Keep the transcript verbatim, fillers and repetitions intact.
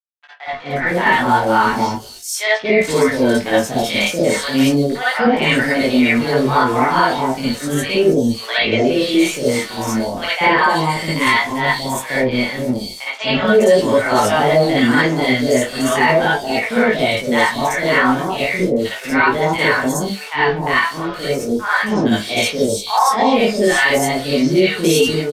Dialogue box. Steer towards those that subject. When click on the hammer in your middle bar, options including legacy, search, or more. Click that option and add that code in. Take a look at this workflow button and mind that this in fact your project that starts down here. Drop this down. Have that one click on the edges. All edges that you do